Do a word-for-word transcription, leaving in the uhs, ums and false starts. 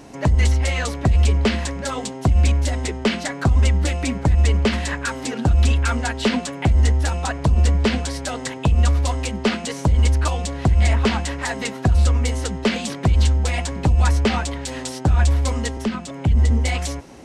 that this hell's packing. No tippy tapping, bitch, I call it rippy ripping. I feel lucky I'm not you. At the top I do the do. Stuck in the fucking darkness and it's cold and hot. Haven't felt some in some days, bitch. Where do I start? Start from the top and the next.